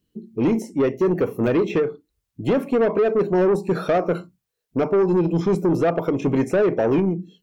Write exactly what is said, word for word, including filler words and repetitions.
лиц и оттенков в наречиях, девки в опрятных малорусских хатах, наполненных душистым запахом чабреца и полыни,